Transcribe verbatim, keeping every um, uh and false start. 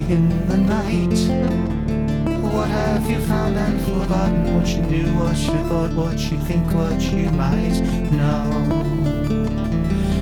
in the night. What have you found and forgotten? What you knew, what you thought, what you think, what you might know.